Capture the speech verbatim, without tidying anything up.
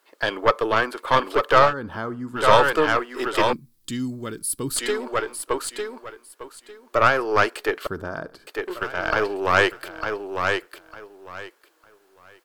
and what the lines of conflict are, and how you resolve them. How you it resolve didn't do what it's supposed to. Do what it's supposed to. What it's supposed to. But I liked it for that. It for that. I like. I like. I like.